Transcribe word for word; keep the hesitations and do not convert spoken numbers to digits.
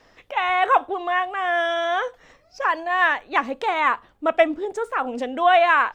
แกขอบคุณมากนะฉันน่ะอยากให้แกมาเป็นเพื่อนเจ้าสาวของฉันด้วยอ่ะ